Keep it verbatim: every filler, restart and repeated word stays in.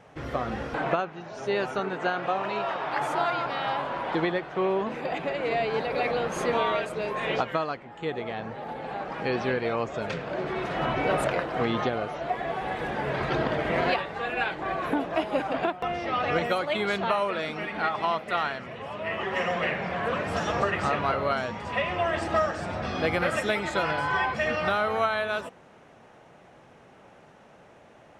Fun. Bub, did you see us on the Zamboni? I saw you there. Did we look cool? Yeah, you look like little sumo wrestlers. I felt like a kid again. It was really awesome. That's good. Were you jealous? Yeah. We got human bowling at half time. Oh my word. They're gonna slingshot him. No way, that's